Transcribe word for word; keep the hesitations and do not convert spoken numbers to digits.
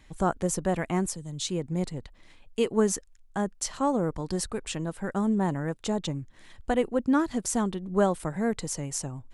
thought this a better answer than she admitted. It was a tolerable description of her own manner of judging, but it would not have sounded well for her to say so.